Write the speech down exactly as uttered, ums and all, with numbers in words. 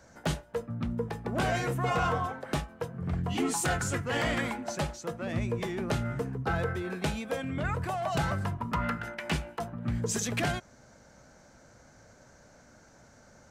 Where you from? You sexy thing, sexy thing, you. I believe in miracles. Since you came